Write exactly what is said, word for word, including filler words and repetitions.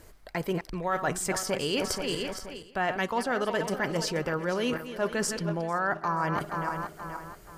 I think more of like six to eight, but my goals are a little bit different this year. They're really focused more on